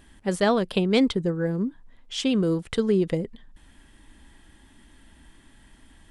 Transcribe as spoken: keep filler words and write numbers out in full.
As Ella came into the room, she moved to leave it.